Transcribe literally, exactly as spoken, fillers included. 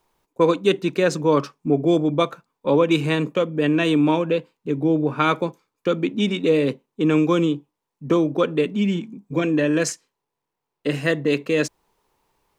koko ƴetti kes goto mo goobu baka o waɗi hen toɓɓe nayi mawɗe ɗe goobu haako toɓɓe ɗiɗi ɗe ina ngoni dow goɗɗe ɗiɗi gonɗe less e hedde kes